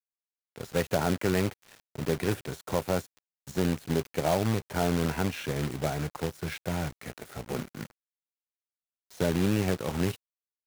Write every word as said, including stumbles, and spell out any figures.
Das rechte Handgelenk und der Griff des Koffers sind mit graumetallenen Handschellen über eine kurze Stahlkette verbunden. Salini hält auch nicht,